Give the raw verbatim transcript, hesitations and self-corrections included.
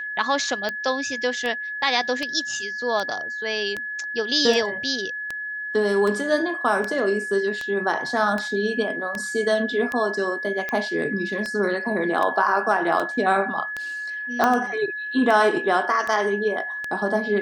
然后什么东西都是大家都是一起做的，所以有利也有对弊。对，我记得那会儿最有意思的就是晚上十一点钟熄灯之后，就大家开始女生宿舍就开始聊八卦聊天儿嘛，然后可嗯以一聊一聊大半个夜，然后但是